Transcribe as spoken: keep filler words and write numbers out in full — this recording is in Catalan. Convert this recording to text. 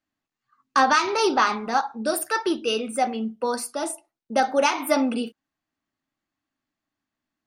A banda i banda, dos capitells amb impostes decorats amb grafits.